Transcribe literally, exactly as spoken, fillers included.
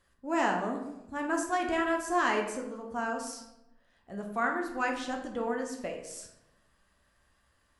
Well, I must lie down outside, said Little Klaus, and the farmer's wife shut the door in his face.